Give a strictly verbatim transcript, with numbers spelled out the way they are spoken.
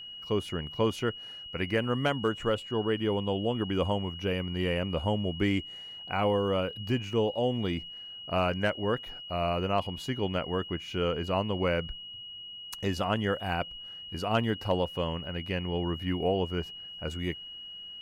closer and closer. But again, remember, terrestrial radio will no longer be the home of J M in the A M. The home will be our uh, digital-only uh, network, uh, the Nachum Segal Network, which uh, is on the web, is on your app, is on your telephone, and again, we'll review all of it as we get